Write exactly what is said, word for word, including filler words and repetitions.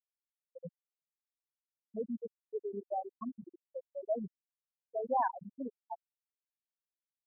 maybe just giving you guys something to relate. So yeah, I do.